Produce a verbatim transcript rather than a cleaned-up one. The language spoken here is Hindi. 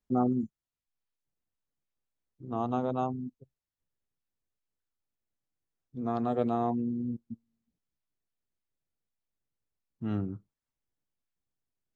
नाम, नाना का नाम, नाना का नाम। हम्म।